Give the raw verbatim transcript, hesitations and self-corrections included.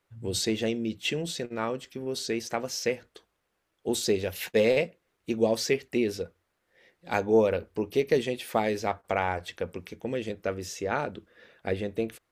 Você já emitiu um sinal de que você estava certo. Ou seja, fé igual certeza. Agora, por que que a gente faz a prática? Porque como a gente está viciado, a gente tem que